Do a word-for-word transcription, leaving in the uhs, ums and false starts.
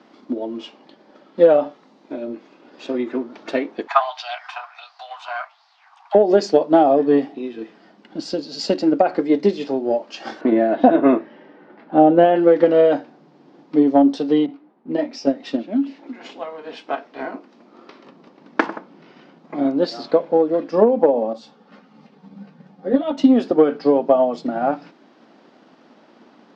ones. Yeah. Um, so you can take the cards out, the boards out. All this lot now will be easy. Sit, sit in the back of your digital watch. Yeah. And then we're going to move on to the next section. Just lower this back down. And this has got all your drawbars. Are you allowed to use the word drawbars now?